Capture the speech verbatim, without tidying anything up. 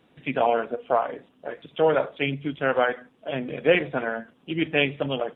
fifty dollars a fry, right? To store that same two terabytes in a data center, you'd be paying something like